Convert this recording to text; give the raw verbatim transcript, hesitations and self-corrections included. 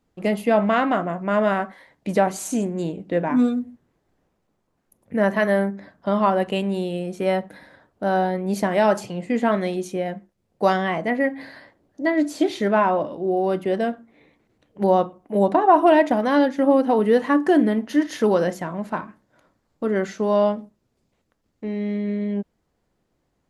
你更需要妈妈嘛，妈妈比较细腻，对吧？嗯那他能很好的给你一些，呃，你想要情绪上的一些关爱，但是，但是其实吧，我我我觉得，我我爸爸后来长大了之后，他我觉得他更能支持我的想法，或者说，嗯。